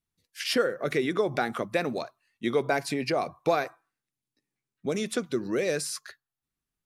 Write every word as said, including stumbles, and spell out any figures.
Sure. Okay, you go bankrupt. Then what? You go back to your job. But when you took the risk